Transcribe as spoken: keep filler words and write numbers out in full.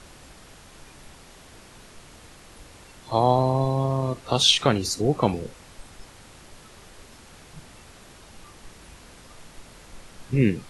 ああ、確かにそうかも。うん。